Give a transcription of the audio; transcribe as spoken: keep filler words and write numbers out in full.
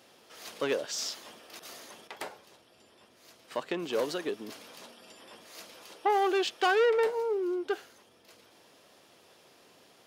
Look at this. Fucking job's a good one. All this diamond!